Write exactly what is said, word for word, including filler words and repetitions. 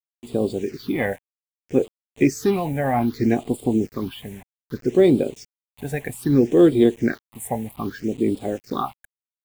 details of it here, but a single neuron cannot perform the function that the brain does. Just like a single bird here cannot perform the function of the entire flock.